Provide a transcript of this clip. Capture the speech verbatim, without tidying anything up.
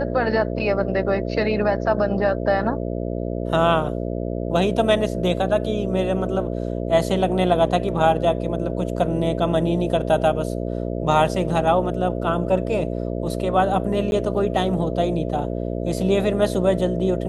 पड़ जाती है बंदे को, एक शरीर वैसा बन जाता है ना। हाँ वही तो मैंने देखा था कि मेरे मतलब ऐसे लगने लगा था कि बाहर जाके मतलब कुछ करने का मन ही नहीं करता था। बस बाहर से घर आओ मतलब काम करके, उसके बाद अपने लिए तो कोई टाइम होता ही नहीं था। इसलिए फिर मैं सुबह जल्दी उठ